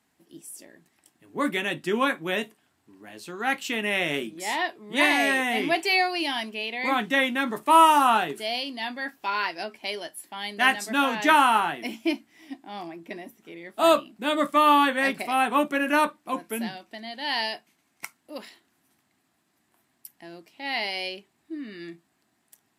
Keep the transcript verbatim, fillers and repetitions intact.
Easter. And we're going to do it with resurrection eggs. Yep, right. Yay! And what day are we on, Gator? We're on day number five. Day number five. Okay, let's find the That's number no five. jive. Oh, my goodness, Gator, you're funny. Oh, number five, egg okay. five. Open it up. Open. Let's open it up. Ooh. Okay. Hmm.